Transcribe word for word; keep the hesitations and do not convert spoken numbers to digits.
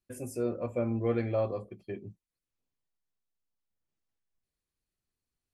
letztens äh, auf einem Rolling Loud aufgetreten.